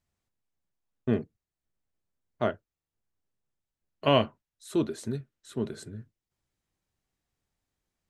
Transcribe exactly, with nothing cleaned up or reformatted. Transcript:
うん。はい。ああ、そうですね。そうですね。